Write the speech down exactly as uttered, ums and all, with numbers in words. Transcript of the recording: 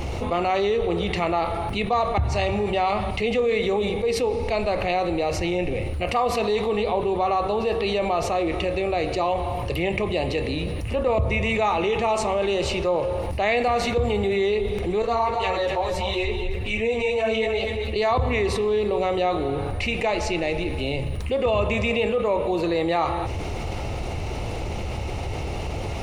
ဗန္ဒာရေးဝန်ကြီးဌာနပြည်ပပိုင်ဆိုင်မှုများထိန်းချုပ်ရေးရုံး၏ပိတ်ဆို့ကန့်သတ်ခံရသူများစာရင်းတွင်၂၀၁၄ခုနှစ်အောက်တိုဘာလ၃၁ရက်မှစ၍ထည့်သွင်းလိုက်ကြောင်းသတင်းထုတ်ပြန်ချက်သည်လွှတ်တော်တည်တည်ကအလေးထားဆောင်ရွက်လျက်ရှိသောတိုင်းရင်းသားစည်းလုံးညီညွတ်ရေးအမျိုးသားပြန်လည်ပေါင်းစည်းရေးပြည်တွင်းငြိမ်းချမ်းရေးနှင့်တရားဥပဒေစိုးရေးလုပ်ငန်းများကိုထိခိုက်စေနိုင်သည့်အပြင်လွှတ်တော်တည်တည်နှင့်လွှတ်တော်ကိုယ်စားလှယ်များ